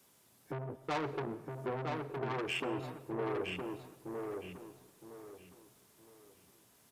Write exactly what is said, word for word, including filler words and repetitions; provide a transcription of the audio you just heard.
Falcon, Falcon nourishes, nourishes, nourishes.